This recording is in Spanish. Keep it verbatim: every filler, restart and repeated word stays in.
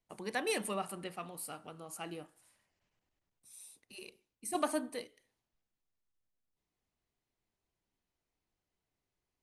Porque también fue bastante famosa cuando salió. Y, y son bastante...